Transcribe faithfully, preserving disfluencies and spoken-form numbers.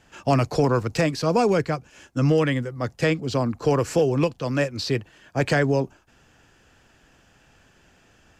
on a quarter of a tank. So if I woke up in the morning and that my tank was on quarter full and looked on that and said, okay, well,